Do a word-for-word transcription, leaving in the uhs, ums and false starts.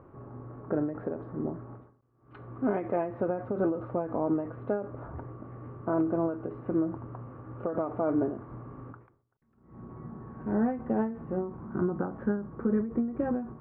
I'm going to mix it up some more. Alright guys, so that's what it looks like all mixed up. I'm going to let this simmer for about five minutes. Alright guys, so I'm about to put everything together.